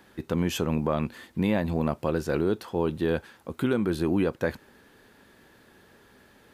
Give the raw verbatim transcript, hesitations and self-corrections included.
itt a műsorunkban néhány hónappal ezelőtt, hogy a különböző újabb technológiák